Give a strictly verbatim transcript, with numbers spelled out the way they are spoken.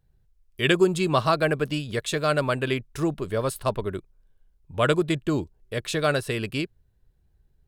ఇడగుంజి మహాగణపతి యక్షగాన మండలి ట్రూప్ వ్యవస్థాపకుడు, బడగుతిట్టు యక్షగాన శైలికి